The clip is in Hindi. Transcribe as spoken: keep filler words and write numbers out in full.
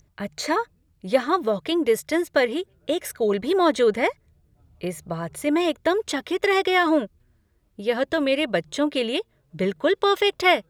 अच्छा, यहाँ वॉकिंग डिस्टेंस पर ही एक स्कूल भी मौजूद है? इस बात से मैं एकदम चकित रह गया हूँ। यह तो मेरे बच्चों के लिए बिलकुल पर्फ़ेक्ट है।